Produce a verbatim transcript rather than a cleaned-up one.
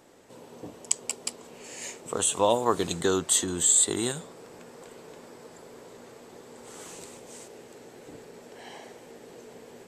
First of all, we're going to go to Cydia.